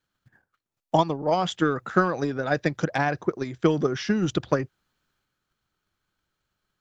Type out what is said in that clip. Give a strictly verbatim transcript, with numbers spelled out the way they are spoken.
on the roster currently that I think could adequately fill those shoes to play